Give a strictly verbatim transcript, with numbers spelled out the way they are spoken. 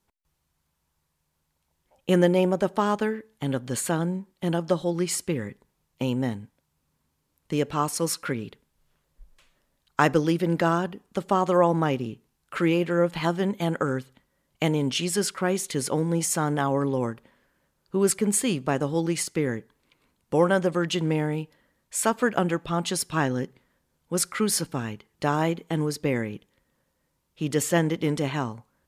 In the name of the Father, and of the Son, and of the Holy Spirit. Amen. The Apostles' Creed. I believe in God, the Father Almighty, creator of heaven and earth, and in Jesus Christ, his only Son, our Lord, who was conceived by the Holy Spirit, born of the Virgin Mary, suffered under Pontius Pilate, was crucified, died, and was buried. He descended into hell.